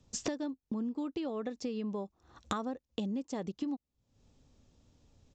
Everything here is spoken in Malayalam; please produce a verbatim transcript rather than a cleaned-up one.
പുസ്തകം മുൻകൂട്ടി ഓർഡർ ചെയ്യുമ്പോൾ അവർ എന്നെ ചതിക്കുമോ?